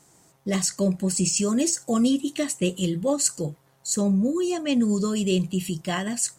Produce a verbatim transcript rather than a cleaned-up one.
Las composiciones oníricas de El Bosco son muy a menudo identificadas